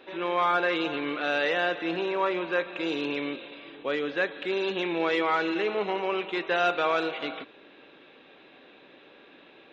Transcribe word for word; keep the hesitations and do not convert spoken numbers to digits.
يتلو عليهم آياته ويزكيهم ويزكيهم ويعلمهم الكتاب والحكمة